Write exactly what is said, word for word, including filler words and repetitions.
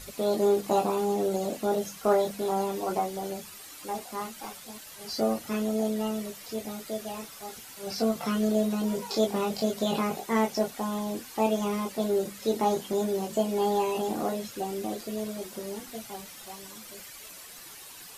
feeling terang Morisco yang modal balik so finally मैं निक्की भाई के घर so finally मैं निक्की भाई के घर आ चुका हूँ पर यहाँ पे निक्की भाई कहीं नजर नहीं आ रहे और इस लैंडर के लिए मैं दुआ के साथ जाना